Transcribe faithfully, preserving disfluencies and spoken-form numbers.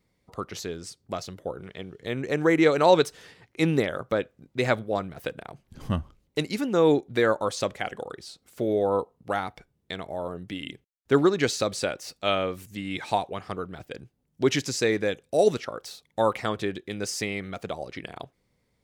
purchases less important, and, and, and radio and all of it's in there, but they have one method now. Huh. And even though there are subcategories for rap and R and B, they're really just subsets of the Hot one hundred method, which is to say that all the charts are counted in the same methodology now.